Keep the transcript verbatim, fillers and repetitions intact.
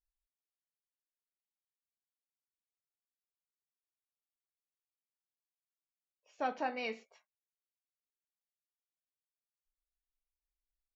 Satanist.